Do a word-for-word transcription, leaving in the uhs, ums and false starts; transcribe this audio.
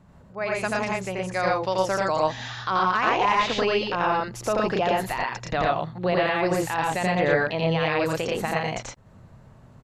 way sometimes things go full circle. Uh, I actually um, spoke against that bill when I was a senator in the Iowa State Senate.